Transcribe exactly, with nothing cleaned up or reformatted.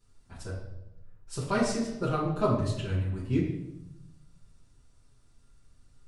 matter. Suffice it that I will come this journey with you.